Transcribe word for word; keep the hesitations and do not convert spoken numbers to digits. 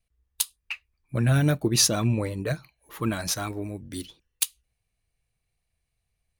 munaana ku bisaamu mwenda ofuna nsanvu mu bbiri.